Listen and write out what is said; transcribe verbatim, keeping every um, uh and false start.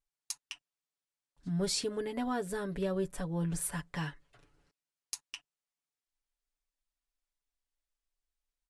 Mushi munene wa Zambia wetagwo Lusaka.